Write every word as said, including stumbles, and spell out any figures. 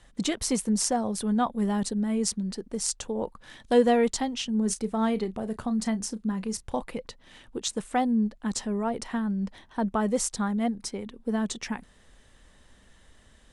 The gypsies themselves were not without amazement at this talk, though their attention was divided by the contents of Maggie's pocket, which the friend at her right hand had by this time emptied without attraction.